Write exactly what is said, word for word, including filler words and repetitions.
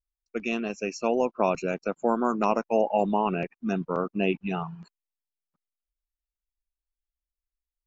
began as a solo project of former Nautical Almanac member Nate Young.